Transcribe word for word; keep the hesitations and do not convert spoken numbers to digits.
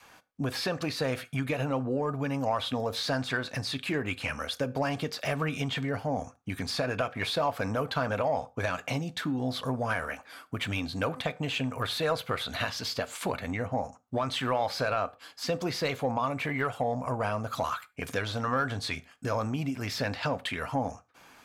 With SimpliSafe, you get an award-winning arsenal of sensors and security cameras that blankets every inch of your home. You can set it up yourself in no time at all without any tools or wiring, which means no technician or salesperson has to step foot in your home. Once you're all set up, SimpliSafe will monitor your home around the clock. If there's an emergency, they'll immediately send help to your home.